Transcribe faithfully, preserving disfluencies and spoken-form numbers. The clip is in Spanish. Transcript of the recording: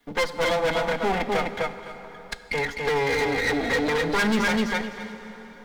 después de la República, este, el, el, el evento de Niza,